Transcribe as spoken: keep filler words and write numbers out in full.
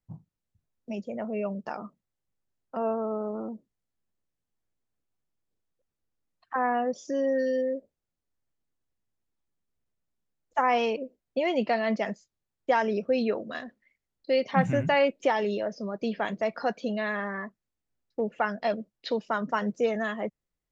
每天都会用到。呃，它是在，因为你刚刚讲家里会有嘛，所以它是嗯哼，在家里有什么地方，在客厅啊、厨房，呃，厨房房间啊，还